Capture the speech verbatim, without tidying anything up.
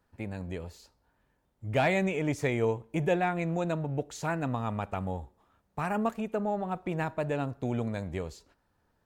ng Diyos. Gaya ni Eliseo, idalangin mo na mabuksan ang mga mata mo para makita mo ang mga pinapadalang tulong ng Diyos.